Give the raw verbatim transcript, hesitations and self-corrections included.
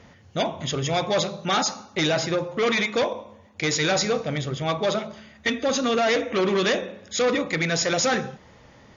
¿no? En solución acuosa, más el ácido clorhídrico, que es el ácido, también solución acuosa. Entonces nos da el cloruro de sodio, que viene a ser la sal.